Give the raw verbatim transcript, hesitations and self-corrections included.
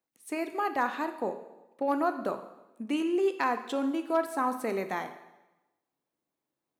ᱥᱮᱨᱢᱟ ᱰᱟᱦᱟᱨ ᱠᱚ ᱯᱚᱱᱚᱛ ᱫᱚ ᱫᱤᱞᱞᱤ ᱟᱨ ᱪᱚᱱᱰᱤᱜᱚᱲ ᱥᱟᱣ ᱥᱮᱞᱮᱫᱟᱭ ᱾